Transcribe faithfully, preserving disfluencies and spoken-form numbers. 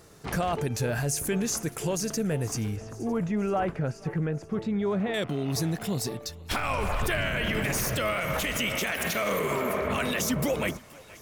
Carpenter has finished the closet amenities. Would you like us to commence putting your hairballs in the closet? How dare you disturb Kitty Cat Cove! Unless you brought my